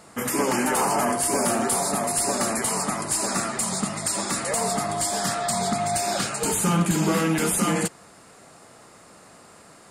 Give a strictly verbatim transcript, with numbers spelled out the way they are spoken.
The sun can burn your sun.